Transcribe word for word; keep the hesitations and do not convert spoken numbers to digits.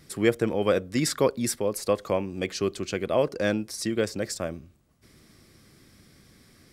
So we have them over at the score esports dot com. Make sure to check it out and see you guys next time.